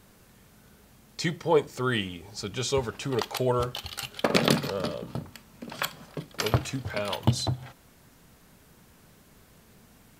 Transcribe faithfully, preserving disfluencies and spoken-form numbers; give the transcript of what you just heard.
two point three, so just over two and a quarter, um, over two pounds.